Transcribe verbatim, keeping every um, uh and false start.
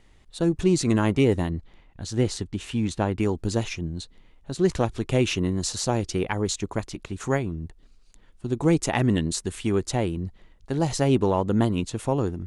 So pleasing an idea, then, as this of diffused ideal possessions has little application in a society aristocratically framed, for the greater eminence the few attain, the less able are the many to follow them.